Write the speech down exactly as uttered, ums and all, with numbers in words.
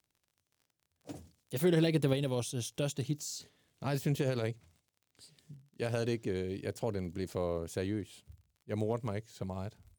Jeg føler heller ikke, at det var en af vores største hits. Nej, det synes jeg heller ikke. Jeg havde det ikke, jeg tror, den blev for seriøs. Jeg mordede mig ikke så meget.